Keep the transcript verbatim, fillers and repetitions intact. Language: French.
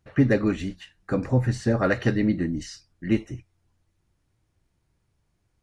pédagogique comme professeur à l'Académie de Nice, l'été.